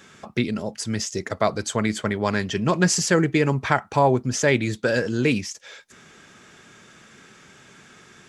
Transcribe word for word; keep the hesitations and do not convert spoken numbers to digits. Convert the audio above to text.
upbeat and optimistic about the twenty twenty-one engine, not necessarily being on par with Mercedes, but at least